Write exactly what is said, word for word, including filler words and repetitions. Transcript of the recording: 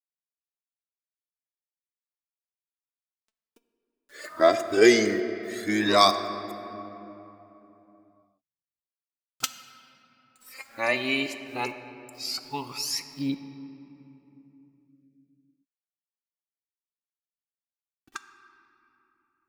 Catherine fut là. Stanisław Skórski.